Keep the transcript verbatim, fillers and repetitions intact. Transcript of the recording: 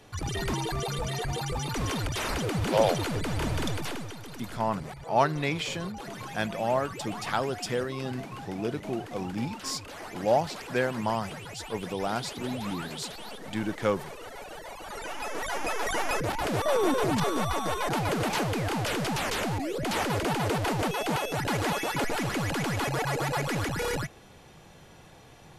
Oh. Economy. Our nation and our totalitarian political elites lost their minds over the last three years due to COVID.